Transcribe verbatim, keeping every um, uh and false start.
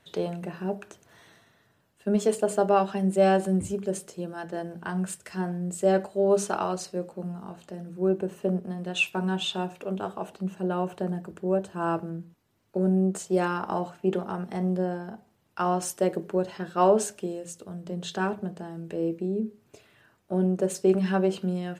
stehen gehabt. Für mich ist das aber auch ein sehr sensibles Thema, denn Angst kann sehr große Auswirkungen auf dein Wohlbefinden in der Schwangerschaft und auch auf den Verlauf deiner Geburt haben. Und ja, auch wie du am Ende aus der Geburt herausgehst und den Start mit deinem Baby. Und deswegen habe ich mir